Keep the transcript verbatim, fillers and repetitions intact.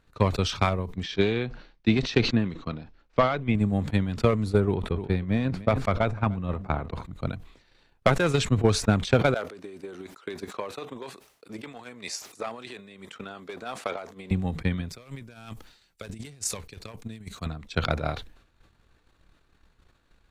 کارتاش خراب میشه دیگه چک نمیکنه، فقط مینیمم پیمنت ها رو میذاره رو اوتو پیمنت و فقط همونا رو پرداخت میکنه. وقتی ازش میپرسیدم چقدر بدهیده روی کریدیت کارتات، میگفت دیگه مهم نیست، زمانی که نمیتونم بدم فقط مینیمم پیمنت ها رو میدم و دیگه حساب کتاب نمیکنم چقدر